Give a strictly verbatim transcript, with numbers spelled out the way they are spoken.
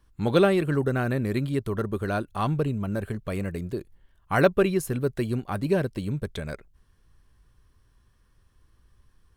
முகலாயர்களுடனான நெருங்கிய தொடர்புகளால் ஆம்பரின் மன்னர்கள் பயனடைந்து அளப்பரிய செல்வத்தையும் அதிகாரத்தையும் பெற்றனர்.